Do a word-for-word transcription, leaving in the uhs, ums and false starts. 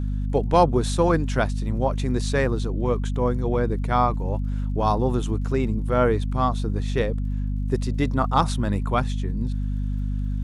But Bob was so interested in watching the sailors at work stowing away the cargo while others were cleaning various parts of the ship that he did not ask many questions.